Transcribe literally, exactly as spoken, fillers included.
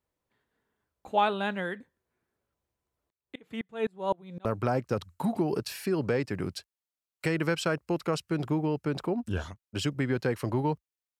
Kawhi Leonard, if he plays well, we know. Daar blijkt dat Google het veel beter doet. Ken je de website podcast punt google punt com? Ja. De zoekbibliotheek van Google.